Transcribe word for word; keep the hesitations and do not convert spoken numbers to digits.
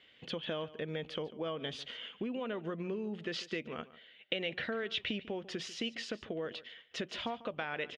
mental health and mental wellness. We want to remove the stigma and encourage people to seek support, to talk about it,